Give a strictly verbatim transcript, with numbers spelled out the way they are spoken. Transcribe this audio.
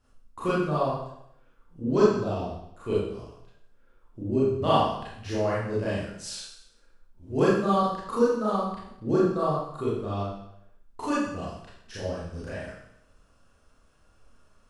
could not, would not, could not, would not join the dance. Would not, could not, would not, could not, could not join the dance.